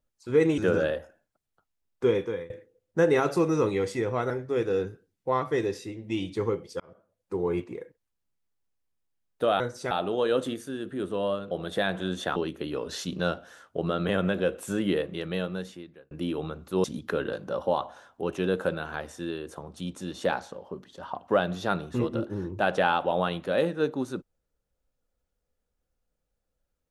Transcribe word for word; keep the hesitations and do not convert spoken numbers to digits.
除非你的，对不对？对对，那你要做那种游戏的话，那对的花费的心力就会比较多一点。对啊，那像啊，如果尤其是譬如说，我们现在就是想做一个游戏，那我们没有那个资源，也没有那些人力，我们做一个人的话，我觉得可能还是从机制下手会比较好，不然就像你嗯说的，嗯嗯，大家玩玩一个，哎，这个故事